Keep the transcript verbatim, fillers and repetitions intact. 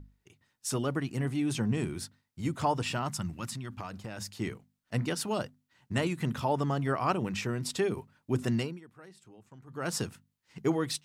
Celebrity interviews or news, you call the shots on what's in your podcast queue. And guess what? Now you can call them on your auto insurance too with the Name Your Price tool from Progressive. It works